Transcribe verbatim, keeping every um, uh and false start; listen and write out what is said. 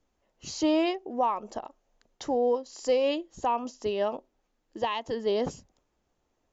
She wanted to say something that this